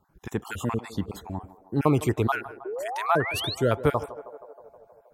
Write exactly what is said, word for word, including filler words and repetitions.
T'étais présent dans l'équipe à ce moment-là. Non, mais tu étais mal. Tu étais mal parce que tu as peur.